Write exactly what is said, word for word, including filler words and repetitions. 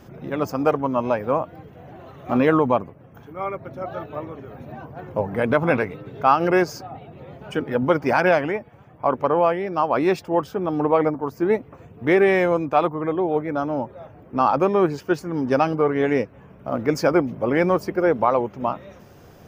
ಹೇಳೋ ಸಂದರ್ಭನಲ್ಲ ಇದು, ನಾನು ಹೇಳಬಾರ್ದು. ಚುನಾವಣಾ ಪ್ರಚಾರದಲ್ಲಿ ಪಾಲ್ಗೊಂಡಿದ್ದಾರೆ. ಓಕೆ, ಡೆಫಿನೆಟಾಗಿ ಕಾಂಗ್ರೆಸ್ ಚು ಅಭ್ಯರ್ಥಿ ಯಾರೇ ಆಗಲಿ ಅವ್ರ ಪರವಾಗಿ ನಾವು ಹೈಯೆಸ್ಟ್ ವೋಟ್ಸು ನಮ್ಮ ಮುಳಬಾಗಿಲನ್ನು ಕೊಡಿಸ್ತೀವಿ. ಬೇರೆ ಒಂದು ತಾಲೂಕುಗಳಲ್ಲೂ ಹೋಗಿ ನಾನು ನಾ ಅದನ್ನು ಎಸ್ಪೆಷಲಿ ನಮ್ಮ ಜನಾಂಗದವ್ರಿಗೆ ಹೇಳಿ ಗೆಲ್ಲಿಸಿ, ಅದು ಬಲಗೈನವ್ರು ಸಿಕ್ಕಿದ್ರೆ ಭಾಳ ಉತ್ತಮ.